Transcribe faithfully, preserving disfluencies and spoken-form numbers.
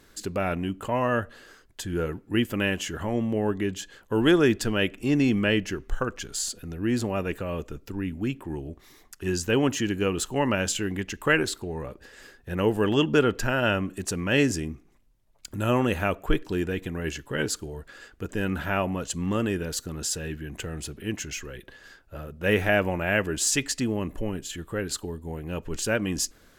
to buy a new car, to uh, refinance your home mortgage, or really to make any major purchase. And the reason why they call it the three-week rule is they want you to go to ScoreMaster and get your credit score up. And over a little bit of time, it's amazing not only how quickly they can raise your credit score, but then how much money that's going to save you in terms of interest rate. Uh, they have on average sixty-one points your credit score going up, which that means